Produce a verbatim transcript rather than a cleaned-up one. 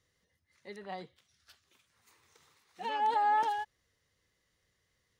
এটা নাই